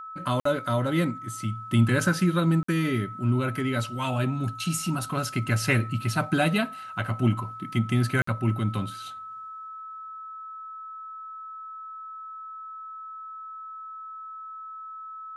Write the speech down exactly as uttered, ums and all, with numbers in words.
Ahora, ahora bien, si te interesa así realmente un lugar que digas, wow, hay muchísimas cosas que, que hacer y que esa playa, Acapulco. Ti- ti- Tienes que ir a Acapulco entonces.